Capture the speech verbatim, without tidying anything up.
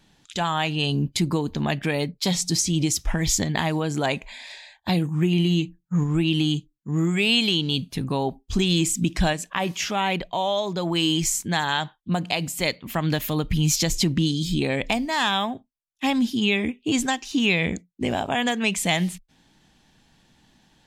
dying to go to Madrid just to see this person. I was like, I really, really, really need to go, please, because I tried all the ways na mag-exit from the Philippines just to be here. And now, I'm here. He's not here. Diba? Parang that makes sense.